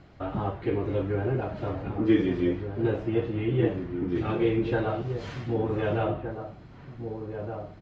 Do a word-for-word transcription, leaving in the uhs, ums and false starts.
आपके मतलब जो है ना डॉक्टर साहब जी जी जी नसीहत यही है, आगे इंशाल्लाह बहुत ज़्यादा बहुत ज़्यादा